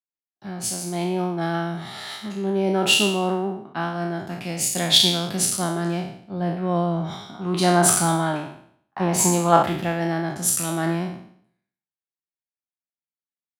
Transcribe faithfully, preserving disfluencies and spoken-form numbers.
sa zmenil na možno nie nočnú moru, ale na také strašne veľké sklamanie, lebo ľudia ma sklamali a ja som nebola pripravená na to sklamanie.